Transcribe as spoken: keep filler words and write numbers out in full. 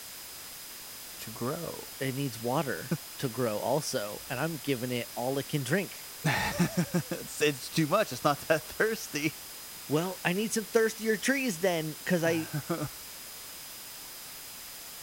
to grow. It needs water to grow also, and I'm giving it all it can drink. it's, it's too much. It's not that thirsty. Well, I need some thirstier trees then, because I...